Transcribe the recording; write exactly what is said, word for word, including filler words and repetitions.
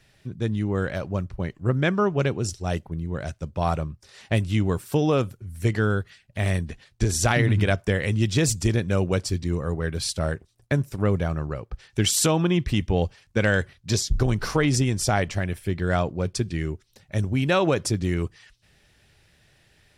than you were at one point. Remember what it was like when you were at the bottom and you were full of vigor and desire mm-hmm. to get up there and you just didn't know what to do or where to start. And throw down a rope. There's so many people that are just going crazy inside trying to figure out what to do. And we know what to do.